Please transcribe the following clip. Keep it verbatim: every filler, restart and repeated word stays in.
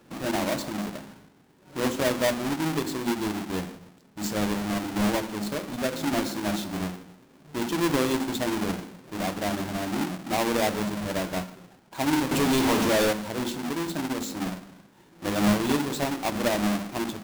dan awas menemukan. 교수와가 모든 백성에게 이르되 이스라엘의 하나님 여호와께서 이같이 말씀하시기를 이쪽에 너희의 조상들 곧 아브라함의 하나님 나홀의 아버지 데라가 강 저쪽에 거주하여 다른 신들을 섬겼으며 내가 너희의 조상 아브라함을